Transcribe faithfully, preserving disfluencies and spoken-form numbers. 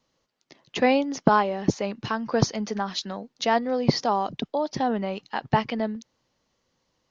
Trains via Saint Pancras International generally start or terminate at Beckenham.